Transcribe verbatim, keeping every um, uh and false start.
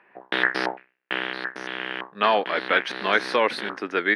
Now I patched noise source into the video.